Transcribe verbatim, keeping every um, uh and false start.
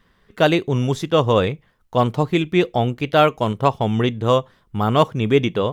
কালি উন্মোচিত হয় কণ্ঠশিল্পী অংকিতাৰ কণ্ঠ সমৃদ্ধ মানস নিবেদিত